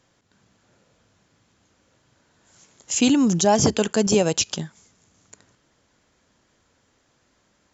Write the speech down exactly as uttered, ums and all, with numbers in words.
фильм в джазе только девочки